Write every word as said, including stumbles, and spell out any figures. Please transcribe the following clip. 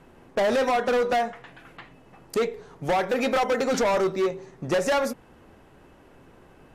पहले वाटर होता है, ठीक। वाटर की प्रॉपर्टी कुछ और होती है, जैसे आप